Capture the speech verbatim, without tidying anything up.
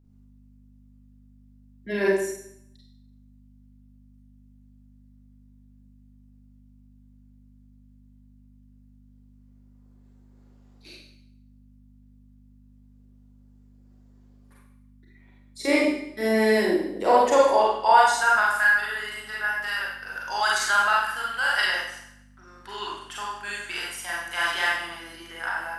Evet. Şey, eee, o çok o, o açıdan bak sen böyle dediğinde ben de e, o açıdan baktığımda evet, bu çok büyük bir etken yani gelmemeleriyle alakalı.